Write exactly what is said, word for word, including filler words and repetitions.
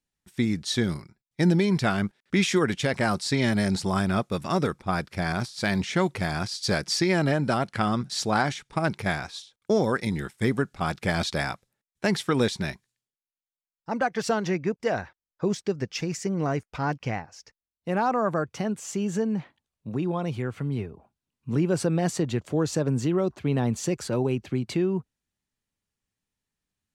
feed soon. In the meantime, be sure to check out C N N's lineup of other podcasts and showcasts at cnn.com slash podcasts or in your favorite podcast app. Thanks for listening. I'm Doctor Sanjay Gupta, host of the Chasing Life podcast. In honor of our tenth season, we want to hear from you. Leave us a message at four seven zero, three nine six, zero eight three two